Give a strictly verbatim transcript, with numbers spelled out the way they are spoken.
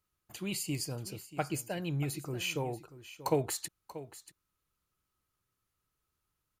Three seasons of Pakistani musical show Coaxed.